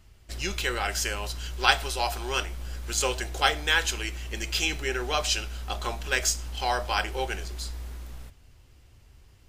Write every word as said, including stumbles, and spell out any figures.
Eukaryotic cells, life was off and running, resulting quite naturally in the Cambrian eruption of complex hard-body organisms.